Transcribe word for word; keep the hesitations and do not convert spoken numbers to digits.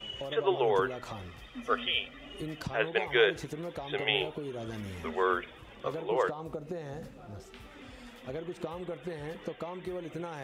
to the Lord, for he has been good to me. The word of the Lord.